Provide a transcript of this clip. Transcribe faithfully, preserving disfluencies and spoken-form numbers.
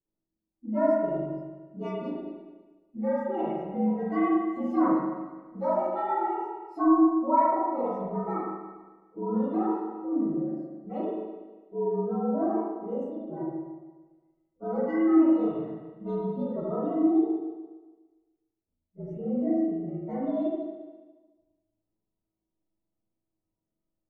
Dos ceros. Y aquí, dos ceros. Pues en total, si son dos escalones, son cuatro ceros en total. Uno y dos, uno y dos. ¿Veis? Uno, dos, tres y cuatro. Por lo tanto, me queda veinticinco por diez mil, doscientos cincuenta mil.